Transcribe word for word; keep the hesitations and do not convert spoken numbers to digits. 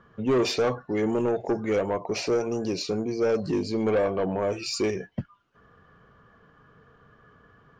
byose hakubiyemo no kukubwira amakosa n'ingeso mbi zagiye zimuranga mu hahise he.